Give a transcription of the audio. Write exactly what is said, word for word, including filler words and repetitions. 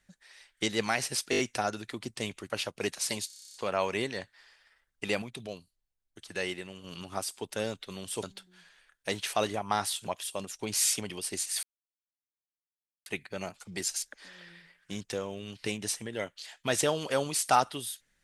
ele é mais respeitado do que o que tem, porque faixa preta sem estourar a orelha, ele é muito bom. Porque daí ele não, não raspou tanto, não sou tanto. Uhum. A gente fala de amasso, uma pessoa não ficou em cima de você se esfregando a cabeça, assim. Sim. Então tende a ser melhor. Mas é um, é um status.